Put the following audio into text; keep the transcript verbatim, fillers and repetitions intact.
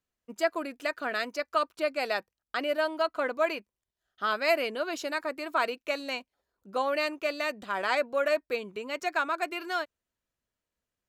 तांचे कुडींतल्या खणांचे कपचे केल्यात आनी रंग खडबडीत. हांवें रॅनोव्हेशनाखातीर फारीक केल्लें, गवंड्यान केल्ल्या धाडाय बडय पेंटिंगाच्या कामाखातीर न्हय!